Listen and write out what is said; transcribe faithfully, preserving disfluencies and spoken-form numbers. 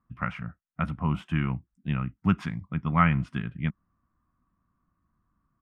pressure as opposed to, you know, blitzing like the Lions did. You know?